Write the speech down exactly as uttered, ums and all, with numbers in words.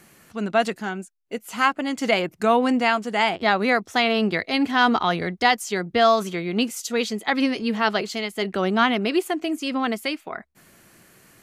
when the budget comes, it's happening today. It's going down today. Yeah, we are planning your income, all your debts, your bills, your unique situations, everything that you have, like Shana said, going on, and maybe some things you even want to save for.